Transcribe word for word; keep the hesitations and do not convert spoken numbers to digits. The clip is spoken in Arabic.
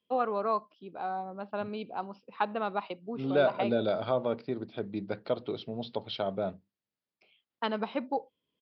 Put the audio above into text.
يدوّر وراك، يبقى مثلًا يبقى مس حد ما باحبوش والّا لأ، لا، حاجة. لأ، هذا كتير بتحبيه، اتذكرته اسمه مصطفى شعبان. أنا باحبه